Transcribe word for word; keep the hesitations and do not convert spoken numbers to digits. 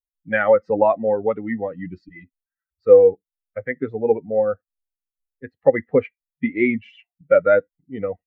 Now it's a lot more, what do we want you to see? So I think there's a little bit more, it's probably pushed the age that that, you know,